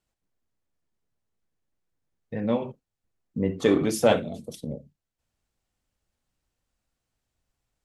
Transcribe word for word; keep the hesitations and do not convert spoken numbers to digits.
え、の、めっちゃうるさいな、なんかその、